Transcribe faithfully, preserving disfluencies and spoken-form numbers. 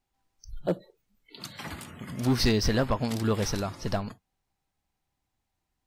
Hop. Vous, c'est celle-là, par contre, vous l'aurez celle-là, cette arme.